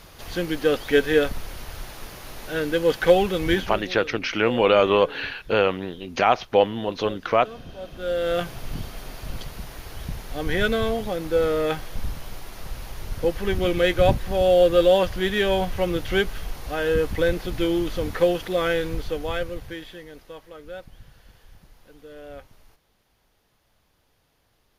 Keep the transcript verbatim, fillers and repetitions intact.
Simply just get here. And it was cold and miserable. Fand ich halt schon schlimm, oder so ähm, Gasbomben und so ein Quatsch. But, uh, I'm here now and uh, hopefully we'll make up for the lost video from the trip. I plan to do some coastline survival fishing and stuff like that. And uh,